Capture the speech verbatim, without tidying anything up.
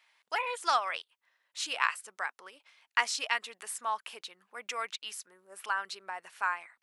"Where's Laurie?" she asked abruptly, as she entered the small kitchen where George Eastman was lounging by the fire.